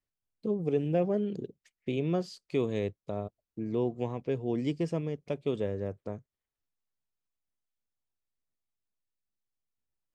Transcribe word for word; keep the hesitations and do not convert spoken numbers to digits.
तो वृंदावन फेमस क्यों है इतना? लोग वहां पे होली के समय इतना क्यों जाया जाता है?